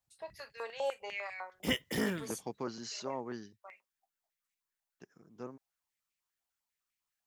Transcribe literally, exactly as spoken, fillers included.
Je peux te donner des, euh, des Des possibilités. propositions, oui. Ouais. Donne